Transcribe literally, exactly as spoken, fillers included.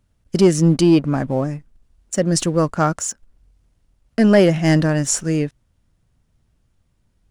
"It is indeed, my boy," said Mister Wilcox, and laid a hand on his sleeve.